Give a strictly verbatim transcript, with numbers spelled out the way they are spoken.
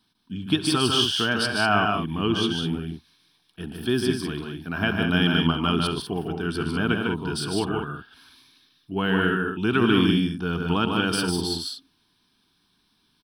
you get, you get so, so stressed, stressed out emotionally and physically, and I had the name in my notes before, but there's a medical disorder where literally the blood vessels